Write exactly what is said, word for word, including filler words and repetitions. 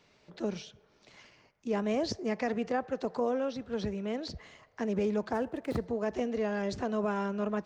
sectors. I, a més, n'hi ha que arbitrar protocols i procediments a nivell local perquè se pugui atendre a aquesta nova normativa